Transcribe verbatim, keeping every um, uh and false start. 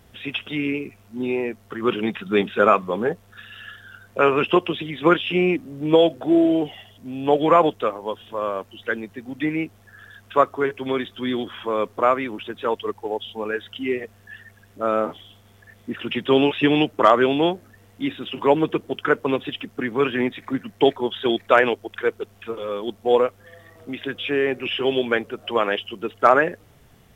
всички ние, привърженици, да им се радваме, защото си извърши много, много работа в последните години. Това, което Мари Стоилов прави, въобще цялото ръководство на Левски е а, изключително силно, правилно и с огромната подкрепа на всички привърженици, които толкова всеотдайно подкрепят а, отбора. Мисля, че е дошъл моментът това нещо да стане.